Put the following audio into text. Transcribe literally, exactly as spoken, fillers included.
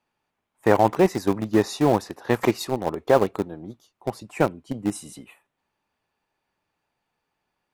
Faire entrer ces obligations et cette réflexion dans le cadre économique constitue un outil décisif.